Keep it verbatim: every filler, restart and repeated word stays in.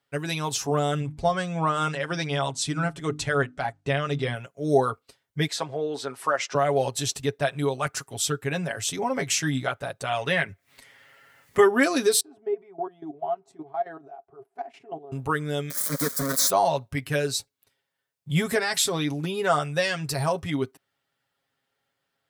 everything else run, plumbing run, everything else. You don't have to go tear it back down again or make some holes in fresh drywall just to get that new electrical circuit in there. So you want to make sure you got that dialed in. But really, this is maybe where you want to hire that professional and bring them and get them installed, because you can actually lean on them to help you with